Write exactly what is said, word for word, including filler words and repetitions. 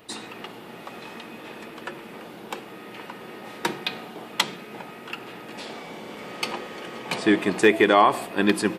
So you can take it off, and it's important